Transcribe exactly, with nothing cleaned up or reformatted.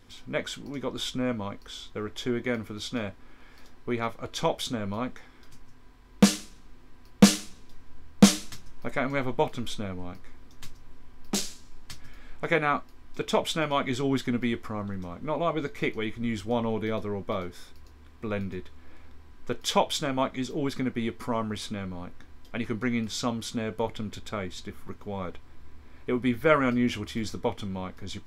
Next we got the snare mics. There are two again for the snare. We have a top snare mic. Okay, and we have a bottom snare mic. Okay, now the top snare mic is always going to be your primary mic. Not like with a kick where you can use one or the other or both blended. The top snare mic is always going to be your primary snare mic, and you can bring in some snare bottom to taste if required. It would be very unusual to use the bottom mic as your